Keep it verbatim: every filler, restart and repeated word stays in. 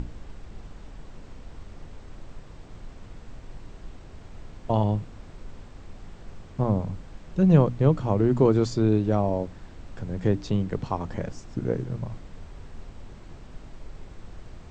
哦，嗯，那你有你有考虑过就是要可能可以进一个 podcast 之类的吗？